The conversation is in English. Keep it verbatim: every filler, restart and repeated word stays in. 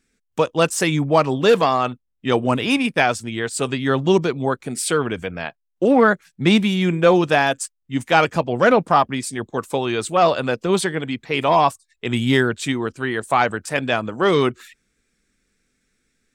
but let's say you want to live on, you know, one hundred eighty thousand dollars a year so that you're a little bit more conservative in that. Or maybe you know that you've got a couple of rental properties in your portfolio as well, and that those are going to be paid off in a year or two or three or five or ten down the road.